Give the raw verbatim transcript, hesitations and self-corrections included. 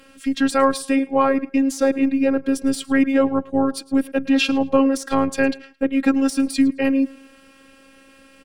features our statewide Inside Indiana Business radio reports with additional bonus content that you can listen to any